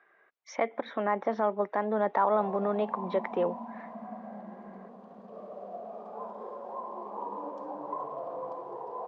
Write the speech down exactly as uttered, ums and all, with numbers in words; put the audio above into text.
Set personatges al voltant d'una taula amb un únic objectiu.